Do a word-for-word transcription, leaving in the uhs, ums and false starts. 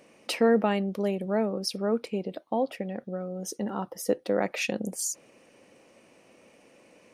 Turbine blade rows rotated alternate rows in opposite directions.